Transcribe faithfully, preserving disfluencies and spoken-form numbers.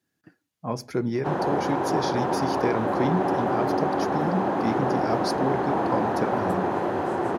Als Premierentorschütze schrieb sich Darren Quint im Auftaktspiel gegen die Augsburger Panther ein.